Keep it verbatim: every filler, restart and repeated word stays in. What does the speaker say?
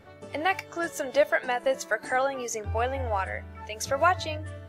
And that concludes some different methods for curling using boiling water. Thanks for watching!